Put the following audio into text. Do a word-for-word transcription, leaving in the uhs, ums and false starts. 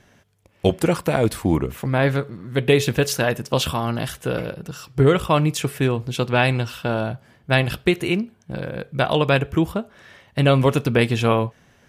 opdrachten uitvoeren. Voor mij werd deze wedstrijd, het was gewoon echt, uh, er gebeurde gewoon niet zoveel. Er zat weinig, uh, weinig pit in, uh, bij allebei de ploegen. En dan wordt het een beetje zo